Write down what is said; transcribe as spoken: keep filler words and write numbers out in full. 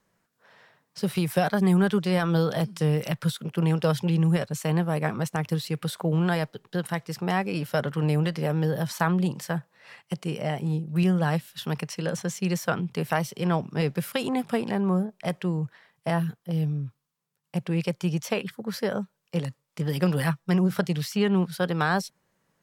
Sofie, før der nævner du det her med, at, at på, du nævnte også lige nu her, da Sanne var i gang med at snakke, det du siger på skolen, og jeg blev faktisk mærke i, før da du nævnte det her med at sammenligne sig, at det er i real life, hvis man kan tillade sig at sige det sådan. Det er faktisk enormt befriende på en eller anden måde, at du er, øhm, at du ikke er digitalt fokuseret, eller det ved jeg ikke, om du er, men ud fra det, du siger nu, så er det meget